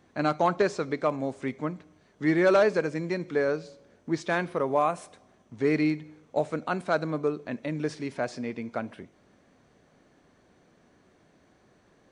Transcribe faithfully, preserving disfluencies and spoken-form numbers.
and our contests have become more frequent, we realize that as Indian players, we stand for a vast, varied, often unfathomable and endlessly fascinating country.